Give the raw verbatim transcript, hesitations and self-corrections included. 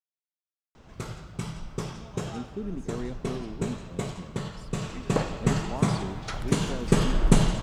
including the area whole rate estimate. In this lawsuit, H L C